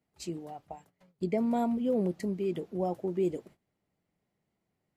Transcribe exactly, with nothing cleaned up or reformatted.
cewa fa idan ma yau mutum bai da uwa ko bai da